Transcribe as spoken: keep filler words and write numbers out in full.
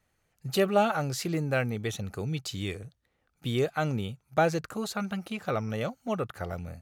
जेब्ला आं सिलिन्डारनि बेसेनखौ मिथियो, बियो आंनि बाजेटखौ सानथांखि खालामनायाव मदद खालामो।